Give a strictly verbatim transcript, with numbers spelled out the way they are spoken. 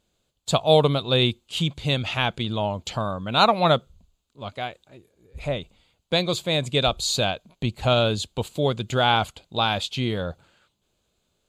to ultimately keep him happy long term. And I don't want to look. I, I hey, Bengals fans get upset because before the draft last year,